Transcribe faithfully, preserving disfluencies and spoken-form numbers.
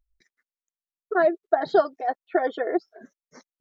My special guest treasures.